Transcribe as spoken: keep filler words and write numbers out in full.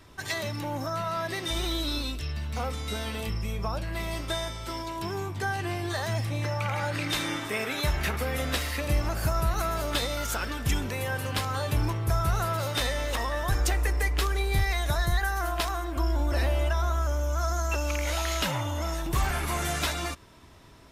अपने दीवाने दा तू कर ले ख्याल तेरी अख बड़े नखरे वखावे सानू जुंदियां नू मार मुकावे ओ छट ते कुड़िए गैरा वांगू रहना गोरे गोरे रंग